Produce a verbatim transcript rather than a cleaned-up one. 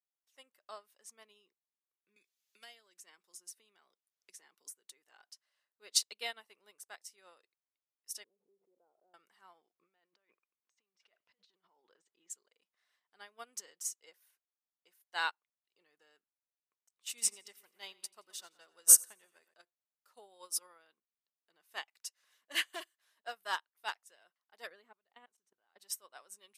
think of as many m male examples as female examples that do that, which again I think links back to your statement about um, how men don't seem to get pigeonholed as easily. And I wondered if if that, you know, the choosing a different name to publish under was kind of a, a cause or a, an effect of that factor. I don't really have an answer to that. I just thought that was an interesting